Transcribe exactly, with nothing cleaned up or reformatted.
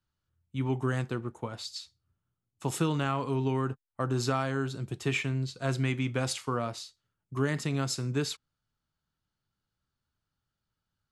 You will grant their requests. Fulfill now, O Lord, our desires and petitions as may be best for us, granting us in this